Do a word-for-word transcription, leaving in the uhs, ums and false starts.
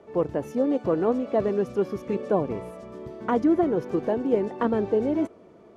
aportación económica de nuestros suscriptores. Ayúdanos tú también a mantener este